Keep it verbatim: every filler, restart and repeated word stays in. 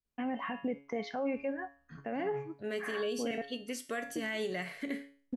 اعمل حفلة شوي كده. تمام. ما تقلقيش، و... هعملك ديش بارتي هايلة.